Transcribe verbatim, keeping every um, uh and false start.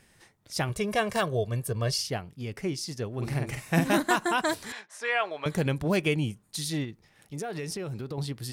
想听看看我们怎么想，也可以试着问看看虽然我们可能不会给你，就是你知道人生有很多东西不是